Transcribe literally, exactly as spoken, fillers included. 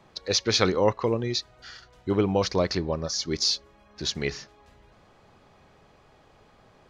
especially ore colonies, you will most likely wanna switch to smith.